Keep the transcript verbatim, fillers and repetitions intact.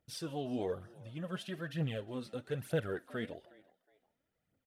During the Civil War, the University of Virginia was a Confederate cradle.